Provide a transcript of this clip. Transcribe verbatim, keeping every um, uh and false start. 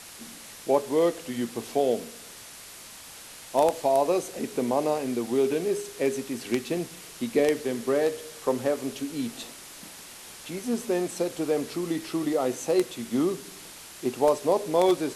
What work do you perform? Our fathers ate the manna in the wilderness, as it is written, He gave them bread from heaven to eat. Jesus then said to them, Truly, truly, I say to you, it was not Moses